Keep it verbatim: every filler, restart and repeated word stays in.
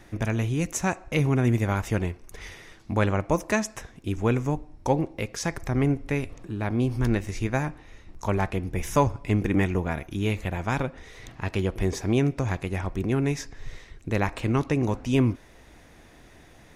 Pero elegí esta es una de mis divagaciones. Vuelvo al podcast y vuelvo con exactamente la misma necesidad con la que empezó en primer lugar, y es grabar aquellos pensamientos, aquellas opiniones de las que no tengo tiempo